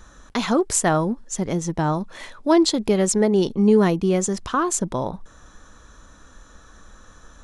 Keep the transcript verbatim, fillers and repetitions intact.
"I hope so," said Isabel. "One should get as many new ideas as possible."